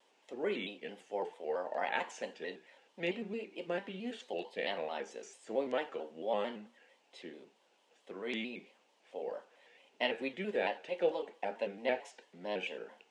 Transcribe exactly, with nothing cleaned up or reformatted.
three and four four are accented, maybe we, it might be useful to analyze this. So we might go one, two, three, four. And if we do that, take a look at the next measure.